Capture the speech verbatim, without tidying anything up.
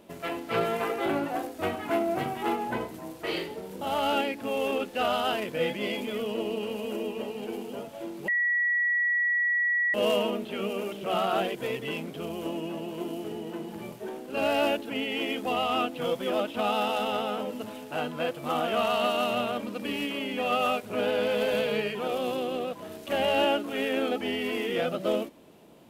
I could die babying you. Won't you try babying too? Let me watch over your charms, and let my arms be your cradle. Cares will be ever so